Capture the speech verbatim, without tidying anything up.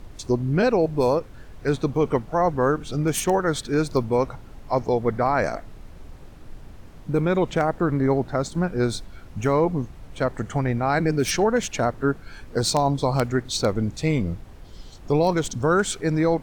The middle book is the book of Proverbs, and the shortest is the book of Obadiah. The middle chapter in the Old Testament is Job, chapter twenty-nine, and the shortest chapter is Psalms one hundred seventeen. The longest verse in the Old